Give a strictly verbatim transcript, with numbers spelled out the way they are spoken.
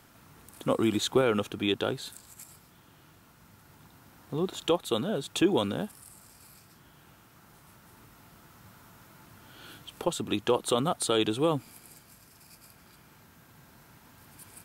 It's not really square enough to be a dice. Although there's dots on there, there's two on there. There's possibly dots on that side as well.